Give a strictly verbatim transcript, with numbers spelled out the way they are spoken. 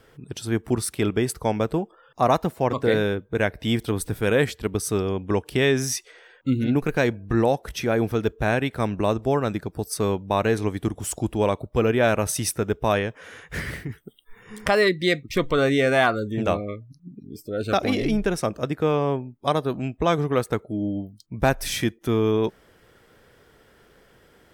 deci o să fie pur skill-based combat-ul. Arată foarte okay. reactiv, trebuie să te ferești, trebuie să blochezi. Mm-hmm. Nu cred că ai bloc, ci ai un fel de parry ca în Bloodborne, adică poți să barezi lovituri cu scutul ăla, cu pălăria aia rasistă de paie. Care e și o pălărie reală din da. istoria Japoniei. Da, e interesant, adică arată, îmi plac jocurile astea cu batshit uh,